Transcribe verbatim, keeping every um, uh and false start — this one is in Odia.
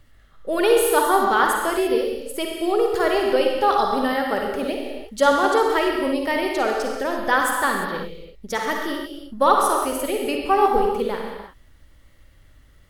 ଉଣେଇଶ ଶହ ବାସ୍ତରି ରେ ସେ ପୁଣି ଥରେ ଦ୍ୱୈତ ଅଭିନୟ କରିଥିଲେ ଯମଜ ଭାଇ ଭୂମିକାରେ ଚଳଚ୍ଚିତ୍ର ଦାସ୍ତାନରେ, ଯାହାକି ବକ୍ସ ଅଫିସରେ ବିଫଳ ହୋଇଥିଲା ।